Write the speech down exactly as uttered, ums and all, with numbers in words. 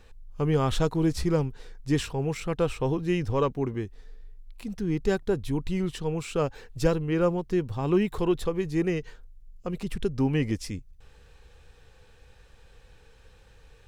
আমি আশা করেছিলাম যে সমস্যাটা সহজেই ধরা পড়বে, কিন্তু এটা একটা জটিল সমস্যা যার মেরামতে ভালোই খরচ হবে জেনে আমি কিছুটা দমে গেছি।